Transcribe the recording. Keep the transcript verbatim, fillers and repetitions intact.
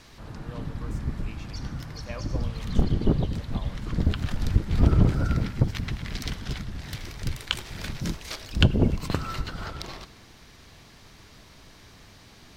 real diversification without going into technology.